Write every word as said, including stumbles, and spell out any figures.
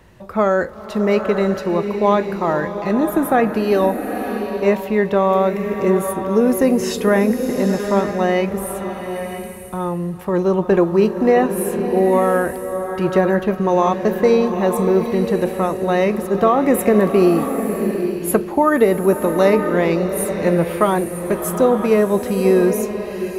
cart to make it into a quad cart, and this is ideal if your dog is losing strength in the front legs um, for a little bit of weakness, or degenerative myelopathy has moved into the front legs. The dog is going to be supported with the leg rings in the front, but still be able to use